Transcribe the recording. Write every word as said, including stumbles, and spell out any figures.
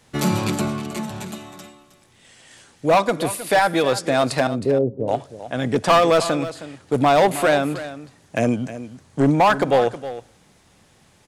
Welcome to fabulous downtown Dalesville and a guitar lesson with my old friend and remarkable